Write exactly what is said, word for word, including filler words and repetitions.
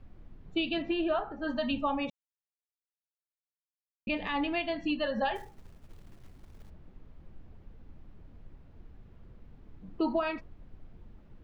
So you can see here, this is the deformation. You can animate and see the result. two point